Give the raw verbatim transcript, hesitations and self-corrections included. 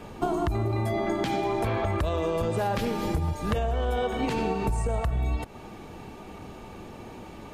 'Cause I do love you so.